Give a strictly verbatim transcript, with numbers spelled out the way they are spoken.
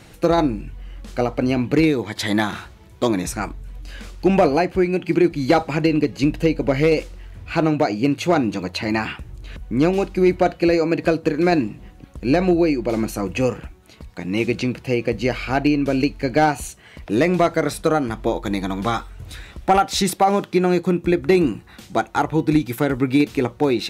tran kalapan breu ha China tong ni sam kumba life ingut ki breu ki yap haden ga jingthai ka bahe hanong ba yen chuan jong ka China nyongot ki wipat kilai medical treatment lemu wei ubala masaujur kane ga jingthai ka je hadin balik ka gas lengba ka restoran napo kane kanong ba palat sis pangot kinong ikun flip ding but arphotuli ki fire brigade kila pois